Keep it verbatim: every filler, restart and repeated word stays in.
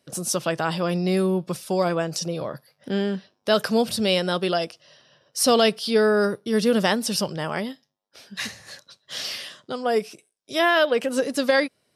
and stuff like that who I knew before I went to New York. Mm. They'll come up to me and they'll be like, so like you're you're doing events or something now, are you? And I'm like, yeah, like it's a, it's a very